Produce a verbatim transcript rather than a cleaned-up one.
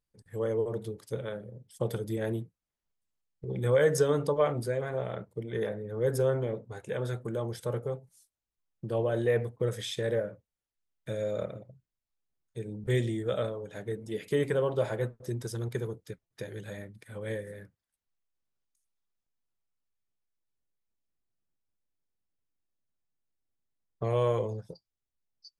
هواية برضو كت- آه، الفترة دي يعني. الهوايات زمان طبعا زي ما احنا كل يعني الهوايات زمان هتلاقيها مثلا كلها مشتركة. ده هو بقى اللعب الكورة في الشارع، آه البيلي بقى والحاجات دي. احكي لي كده برضو على حاجات انت زمان كده كنت بتعملها يعني كهواية يعني. اه